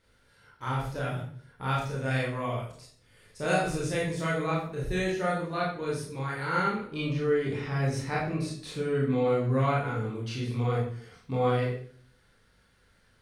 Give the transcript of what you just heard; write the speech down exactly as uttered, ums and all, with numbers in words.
after after they arrived. So that was the second stroke of luck. The third stroke of luck was my arm injury has happened to my right arm, which is my my